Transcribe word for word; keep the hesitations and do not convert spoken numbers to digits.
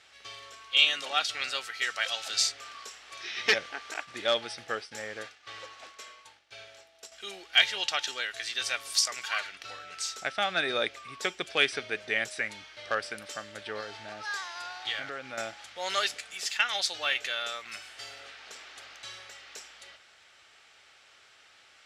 And the last one's over here by Elvis. Yeah, the Elvis impersonator. Who, actually we'll talk to later, because he does have some kind of importance. I found that he, like, he took the place of the dancing person from Majora's Mask. Yeah. Remember in the... Well, no, he's, he's kind of also like, um...